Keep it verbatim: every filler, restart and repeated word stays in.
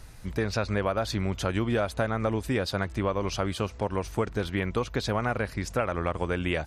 Intensas nevadas y mucha lluvia. Hasta en Andalucía se han activado los avisos por los fuertes vientos que se van a registrar a lo largo del día.